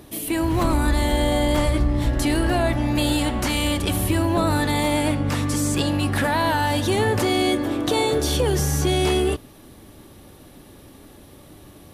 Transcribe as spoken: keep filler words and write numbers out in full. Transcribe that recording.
If you wanted to hurt me, you did. If you wanted to see me cry, you did. Can't you see?